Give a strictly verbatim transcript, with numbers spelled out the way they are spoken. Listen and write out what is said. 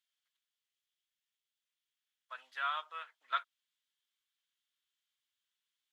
Punjab luck